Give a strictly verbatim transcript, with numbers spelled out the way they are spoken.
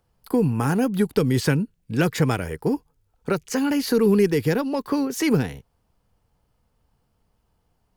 को मानवयुक्त मिसन लक्ष्यमा रहेको र चाँडै सुरु हुने देखेर म खुसी भएँ।